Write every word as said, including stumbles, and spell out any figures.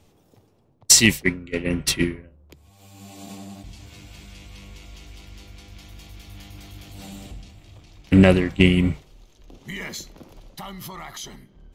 Let's see if we can get into... another game. Yes, time for action.